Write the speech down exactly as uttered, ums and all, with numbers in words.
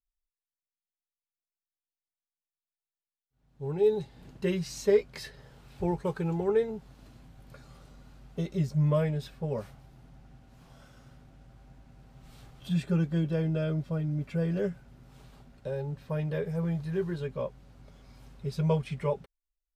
Morning, day six, four o'clock in the morning. It is minus four. Just got to go down now and find my trailer and find out how many deliveries I got. It's a multi-drop